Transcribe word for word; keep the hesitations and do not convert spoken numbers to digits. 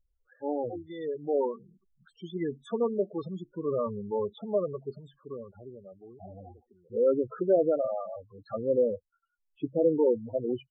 어. 이게 뭐 주식에 천 원 넣고 삼십 퍼센트랑 뭐 천만 원 넣고 삼십 퍼센트랑 다르잖아. 뭐 어. 내가 좀 크게 하잖아. 작년에 집 파는 거 한 오십